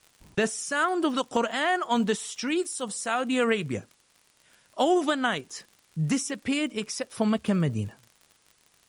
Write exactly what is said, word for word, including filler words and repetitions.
The sound of the Quran on the streets of Saudi Arabia overnight disappeared except for Mecca and Medina.